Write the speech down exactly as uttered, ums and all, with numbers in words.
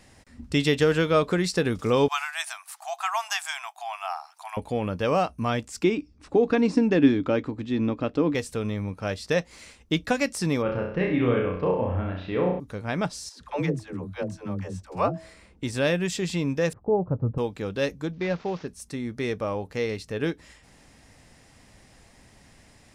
ディージェー ジョジョがお送りしているグローバルリズム福岡ロンデブーのコーナー。このコーナーでは毎月福岡に住んでいる外国人の方をゲストに迎えしていっかげつにわたっていろいろとお話を伺います。今月ろくがつのゲストはイスラエル出身で福岡と東京で Good Beer Faucets というビールバーを経営している